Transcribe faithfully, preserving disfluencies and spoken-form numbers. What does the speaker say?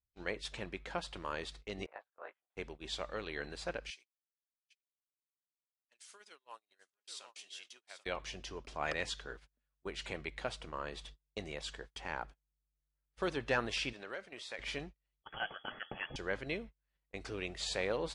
rates can be customized in the escalation table we saw earlier in the setup sheet. And further along in your input assumptions, you do have the option to apply an S-curve, which can be customized in the S-curve tab. Further down the sheet in the revenue section, to revenue, including sales,